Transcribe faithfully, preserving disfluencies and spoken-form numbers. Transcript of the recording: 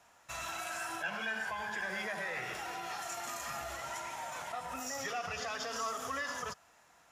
Ambulance पहुंच रही है। जिला प्रशासन और पुलिस